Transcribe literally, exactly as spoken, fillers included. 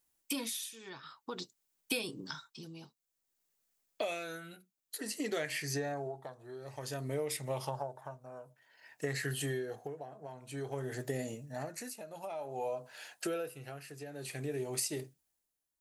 电视啊或者电影啊，有没有？嗯，最近一段时间我感觉好像没有什么很好看的电视剧或网网剧或者是电影。然后之前的话，我追了挺长时间的《权力的游戏》。